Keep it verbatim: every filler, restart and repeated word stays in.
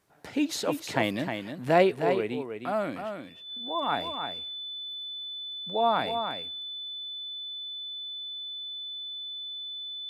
piece of Canaan, Canaan they, they already, already owned. owned. Why? Why? Why? Why?